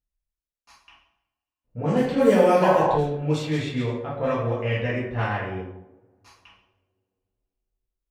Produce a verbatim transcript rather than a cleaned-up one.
Mwanake ũrĩa wa gatatũ mũciĩ ũcio akoragwo e ndagĩtarĩ.